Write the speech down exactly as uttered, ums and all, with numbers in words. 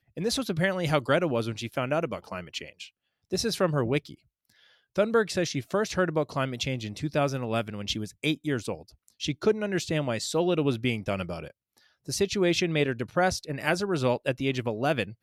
And this was apparently how Greta was when she found out about climate change. This is from her wiki. Thunberg says she first heard about climate change in two thousand eleven when she was eight years old. She couldn't understand why so little was being done about it. The situation made her depressed, and as a result, at the age of eleven,